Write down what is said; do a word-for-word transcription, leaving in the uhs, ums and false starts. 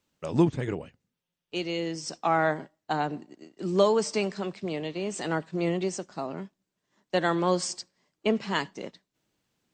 Now, Lou, take it away. It is our um, lowest income communities and our communities of color that are most impacted